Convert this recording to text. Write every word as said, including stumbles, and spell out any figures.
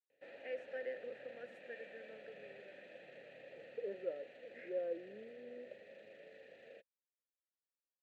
É a história, a famosa história do irmão do meio, né? Exato. E aí...